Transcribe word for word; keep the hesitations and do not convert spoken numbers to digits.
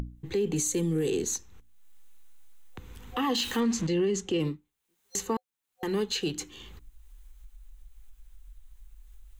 play the same race. Ash counts the race game. His father cannot cheat.